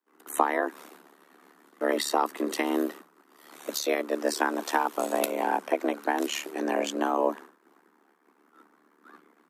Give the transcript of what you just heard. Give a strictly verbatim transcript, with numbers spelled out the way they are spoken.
fire, very self-contained. You can see I did this on the top of a uh, picnic bench, and there's no